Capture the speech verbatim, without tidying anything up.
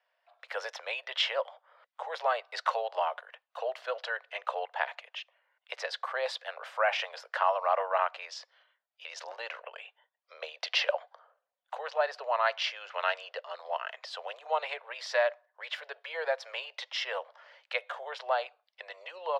Because it's made to chill. Coors Light is cold lagered, cold filtered, and cold packaged. It's as crisp and refreshing as the Colorado Rockies. It is literally made to chill. Coors Light is the one I choose when I need to unwind. So when you want to hit reset, reach for the beer that's made to chill. Get Coors Light in the new look